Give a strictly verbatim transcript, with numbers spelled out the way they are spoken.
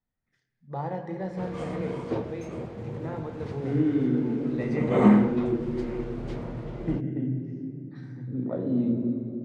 बारह तेरह साल पहले तो भाई कितना मतलब वो लेजेंड है। भाई